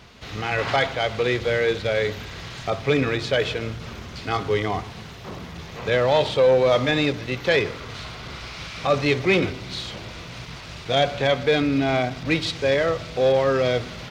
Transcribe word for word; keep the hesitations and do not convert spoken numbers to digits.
Matter of fact, I believe there is a, a plenary session now going on. There are also uh, many of the details of the agreements that have been uh, reached there or uh,